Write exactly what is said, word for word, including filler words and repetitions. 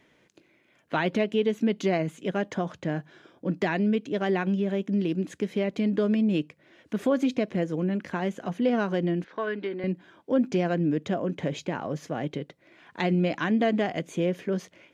Weiter geht es mit Jazz, ihrer Tochter, und dann mit ihrer langjährigen Lebensgefährtin Dominique, bevor sich der Personenkreis auf Lehrerinnen, Freundinnen und deren Mütter und Töchter ausweitet. Ein meandernder Erzählfluss,